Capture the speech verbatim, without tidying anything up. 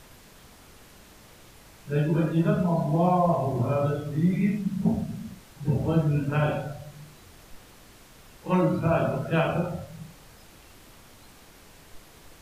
ليؤدبن الله هذا الدين بالظلم الفاسد. كل فاسد كافر